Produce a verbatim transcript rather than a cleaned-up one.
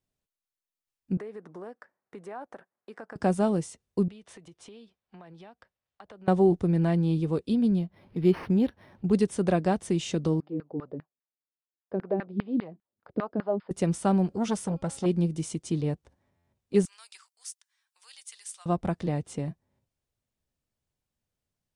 Дэвид Блэк, педиатр и, как оказалось, убийца детей, маньяк. От одного упоминания его имени весь мир будет содрогаться еще долгие годы. Когда объявили, кто оказался тем самым ужасом последних десяти лет, из многих уст вылетели слова проклятия.